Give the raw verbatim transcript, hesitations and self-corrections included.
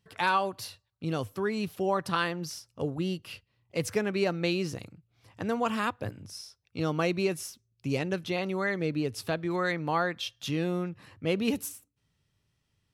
out, you know, three, four times a week. It's going to be amazing. And then what happens? You know, maybe it's the end of January, maybe it's February, March, June, maybe it's